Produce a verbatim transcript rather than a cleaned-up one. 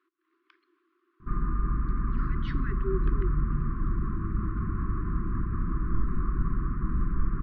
Не хочу эту игру.